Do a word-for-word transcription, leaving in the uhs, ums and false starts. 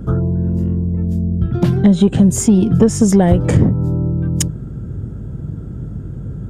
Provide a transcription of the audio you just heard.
As you can see, this is like